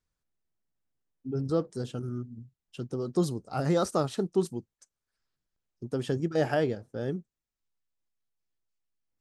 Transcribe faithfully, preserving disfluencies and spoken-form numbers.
بالظبط، عشان عشان تبقى تظبط، هي اصلا عشان تظبط. انت مش هتجيب اي حاجه، فاهم؟